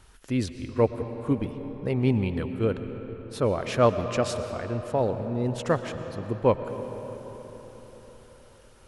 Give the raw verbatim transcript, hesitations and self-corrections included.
These be Roko Kubi, they mean me no good, so I shall be justified in following the instructions of the book.